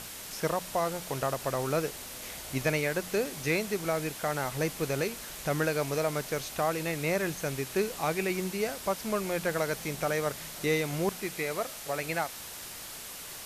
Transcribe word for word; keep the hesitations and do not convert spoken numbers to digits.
சிறப்பாக கொண்டாடப்பட உள்ளது. இதனையடுத்து ஜெயந்தி விழாவிற்கான அழைப்புதலை தமிழக முதலமைச்சர் ஸ்டாலினை நேரில் சந்தித்து அகில இந்திய பசுமை முன்னேற்ற கழகத்தின் தலைவர் ஏ எம் மூர்த்தி தேவர் வழங்கினார்.